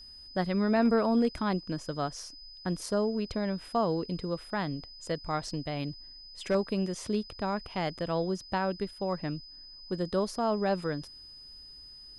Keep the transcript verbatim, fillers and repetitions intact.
Let him remember only kindness of us, and so we turn a foe into a friend, said Parson Bain, stroking the sleek dark head that always bowed before him with a docile reverence.